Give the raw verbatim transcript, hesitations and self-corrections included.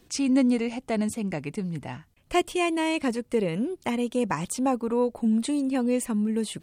가치 있는 일을 했다는 생각이 듭니다. 타티아나의 가족들은 딸에게 마지막으로 공주인형을 선물로 주고